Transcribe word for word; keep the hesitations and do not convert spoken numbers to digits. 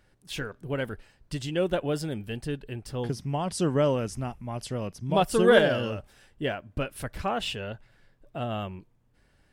Sure, whatever. Did you know that wasn't invented until... Because mozzarella is not mozzarella, it's mozzarella. Mozzarella. Yeah, but focaccia, um,